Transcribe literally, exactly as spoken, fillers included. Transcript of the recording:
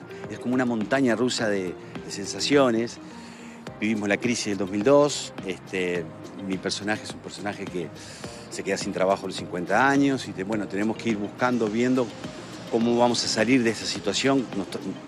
Es como una montaña rusa de, de sensaciones. Vivimos la crisis del dos mil dos. Este, mi personaje es un personaje que se queda sin trabajo a los cincuenta años. Y te, bueno, tenemos que ir buscando, viendo cómo vamos a salir de esa situación. Nos,